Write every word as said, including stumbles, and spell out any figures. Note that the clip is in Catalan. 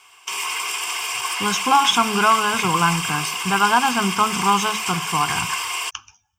Les flors són grogues o blanques, de vegades amb tons roses per fora.